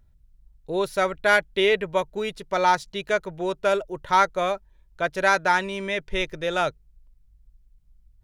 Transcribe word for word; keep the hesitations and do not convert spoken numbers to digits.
ओ सबटा टेढ़ बकुचि प्लास्टिकक बोतल उठा कऽ कचरादानीमे फेक देलक।